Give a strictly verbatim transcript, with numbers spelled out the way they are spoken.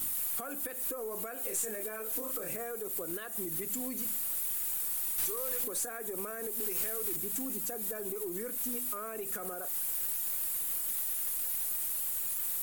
hol fettowo bal e Sénégal ɓurɗo heewde ko natmi bituuji joni ko Sadio Mané ɓuri heewde bituuji caggal nde o wirti Henri Camara